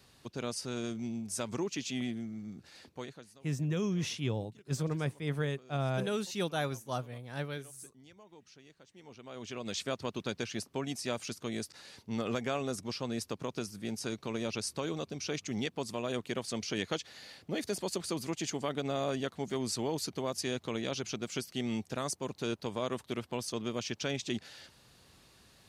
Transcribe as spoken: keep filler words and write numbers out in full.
His nose shield is one of my favorite. Uh, the nose shield I was loving. I was. Nie mogą przejechać, mimo że mają zielone światła. Tutaj też jest policja, wszystko jest legalne, zgłoszony jest to protest, więc kolejarze stoją na tym przejściu, nie pozwalają kierowcom przejechać. No i w ten sposób chcą zwrócić uwagę na, jak mówią, złą sytuację kolejarzy, przede wszystkim transport towarów, który w Polsce odbywa się częściej